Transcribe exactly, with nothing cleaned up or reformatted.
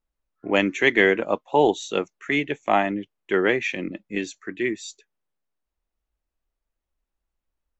When triggered, a pulse of predefined duration is produced.